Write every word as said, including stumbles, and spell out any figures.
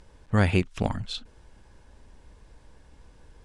or I hate Florence.